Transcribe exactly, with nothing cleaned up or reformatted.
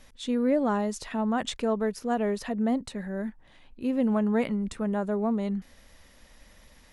She realized how much Gilbert's letters had meant to her, even when written to another woman.